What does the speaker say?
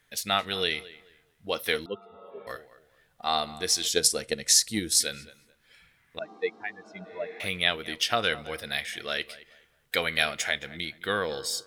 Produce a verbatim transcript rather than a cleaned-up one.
It's not really what they're looking for. Um, this is just like an excuse, and like they kind of seem to like hang out with each other more than actually like going out and trying to meet girls.